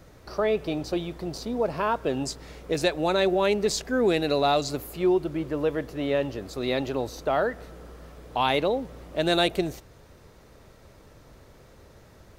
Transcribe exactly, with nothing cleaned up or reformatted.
Cranking, so you can see what happens is that when I wind the screw in, it allows the fuel to be delivered to the engine. So the engine will start, idle, and then I can